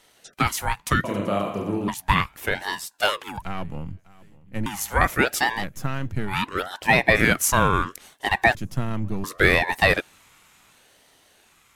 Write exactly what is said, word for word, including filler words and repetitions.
That's right. Talking about the rules back from his debut album. And he's referencing that time period. Really hit firm. And a bunch of time goes by.